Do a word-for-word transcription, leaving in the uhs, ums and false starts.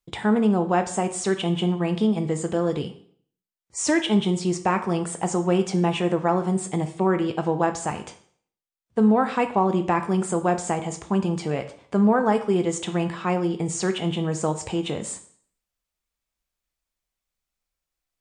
Determining a website's search engine ranking and visibility. Search engines use backlinks as a way to measure the relevance and authority of a website. The more high-quality backlinks a website has pointing to it, the more likely it is to rank highly in search engine results pages.